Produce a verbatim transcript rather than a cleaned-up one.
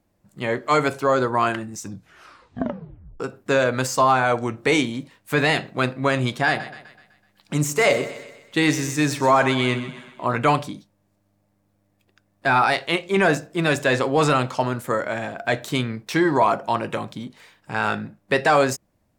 you know, overthrow the Romans, and the Messiah would be for them when, when he came. Instead, Jesus is riding in on a donkey. Uh, in those in those days, it wasn't uncommon for a, a king to ride on a donkey, um, but that was